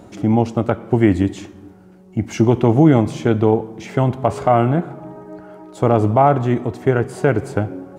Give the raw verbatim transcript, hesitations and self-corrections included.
jeśli można tak powiedzieć, i przygotowując się do świąt paschalnych, coraz bardziej otwierać serce